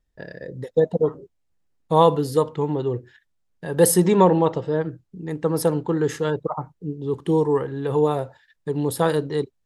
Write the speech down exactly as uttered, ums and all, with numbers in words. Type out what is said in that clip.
آه، الدكاترة. اه بالظبط هم دول. آه، بس دي مرمطة، فاهم ان انت مثلا كل شوية تروح الدكتور اللي هو المساعد،